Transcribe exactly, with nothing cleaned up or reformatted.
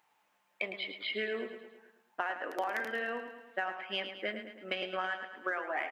into two by the Waterloo Southampton Mainline Railway.